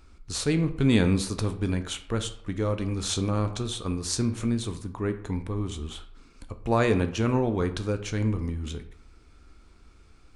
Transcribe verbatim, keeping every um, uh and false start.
The same opinions that have been expressed regarding the sonatas and the symphonies of the great composers apply in a general way to their chamber music.